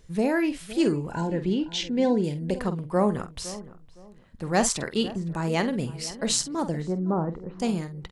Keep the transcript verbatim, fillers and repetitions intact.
Very few out of each million become grown-ups. The rest are eaten by enemies or smothered in mud or sand.